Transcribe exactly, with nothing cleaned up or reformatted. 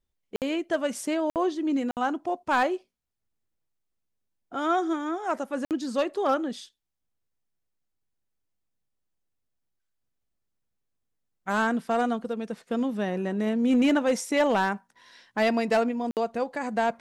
Eita, vai ser hoje, menina, lá no Popeye. Aham, ela tá fazendo dezoito anos. Ah, não fala não, que eu também tô ficando velha, né? Menina, vai ser lá. Aí a mãe dela me mandou até o cardápio